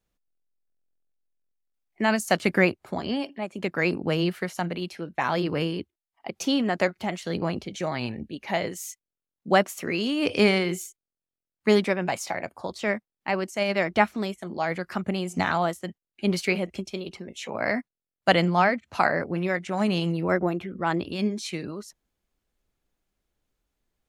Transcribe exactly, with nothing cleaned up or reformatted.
And that is such a great point. And I think a great way for somebody to evaluate a team that they're potentially going to join, because Web three is really driven by startup culture. I would say there are definitely some larger companies now as the industry has continued to mature. But in large part, when you're joining, you are going to run into